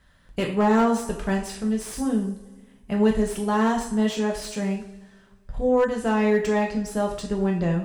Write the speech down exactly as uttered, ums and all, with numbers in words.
It roused the prince from his swoon, and with his last measure of strength, poor Desire dragged himself to the window.